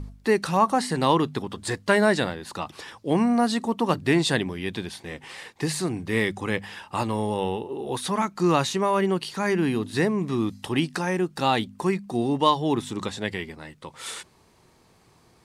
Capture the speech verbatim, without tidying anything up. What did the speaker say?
って乾かして治るってこと絶対ないじゃないですか。同じことが電車にも言えてですね。ですんでこれあのおそらく足回りの機械類を全部取り替えるか一個一個オーバーホールするかしなきゃいけないと。